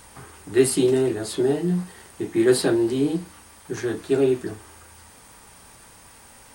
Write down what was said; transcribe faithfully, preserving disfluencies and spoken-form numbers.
dessinais la semaine, et puis le samedi, je tirais les plans.